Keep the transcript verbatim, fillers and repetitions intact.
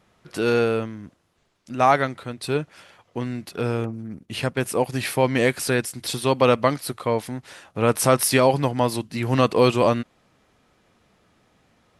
ähm, lagern könnte. Und ähm, ich habe jetzt auch nicht vor, mir extra jetzt einen Tresor bei der Bank zu kaufen. Weil da zahlst du ja auch nochmal so die hundert Euro an